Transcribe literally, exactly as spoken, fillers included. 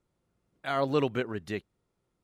are a little bit ridiculous.